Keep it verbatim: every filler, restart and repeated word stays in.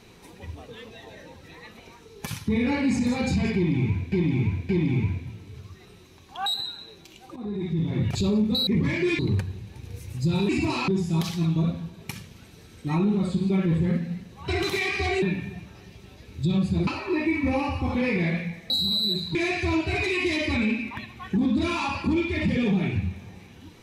तेरह की सेवा छह के लिए के लिए के लिए देखिए भाई चौदह डिफेंडिंग जाली सात नंबर लालू का सुंदर डिफेंड जब सरकार लेकिन ड्रॉप पकड़े गए काउंटर के लिए रुद्रा आप खुल के खेलो भाई